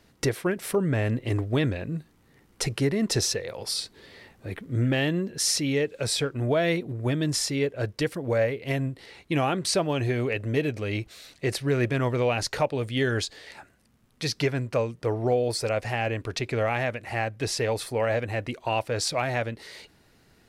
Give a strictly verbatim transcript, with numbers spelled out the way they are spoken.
different for men and women to get into sales. Like, men see it a certain way, women see it a different way. And, you know, I'm someone who, admittedly, it's really been over the last couple of years, just given the the roles that I've had in particular, I haven't had the sales floor, I haven't had the office, so I haven't